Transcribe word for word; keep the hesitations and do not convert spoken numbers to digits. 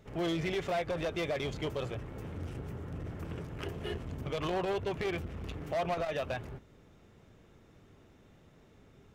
वो easily fly कर जाती है गाड़ी उसके ऊपर से। अगर लोड हो तो फिर और मजा आ जाता है।